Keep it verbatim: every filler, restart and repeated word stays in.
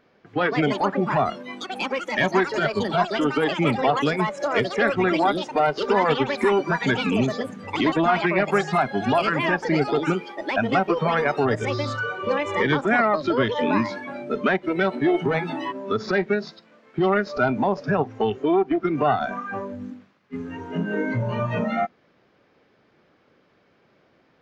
plays an important part. Every step of pasteurization and bottling is carefully watched by scores of skilled technicians, utilizing every type of modern testing equipment and laboratory apparatus. It is their observations that make the milk you drink the safest, purest, and most healthful food you can buy.